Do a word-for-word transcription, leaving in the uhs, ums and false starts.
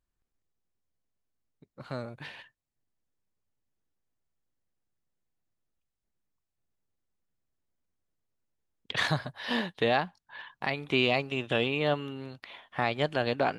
Ờ, thế á? Anh thì anh thì thấy um, hài nhất là cái đoạn